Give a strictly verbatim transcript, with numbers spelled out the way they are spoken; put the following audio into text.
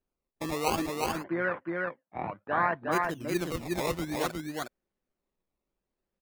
On the line, the line, spirit, spirit. Oh, God, God, make it beautiful, however you want it.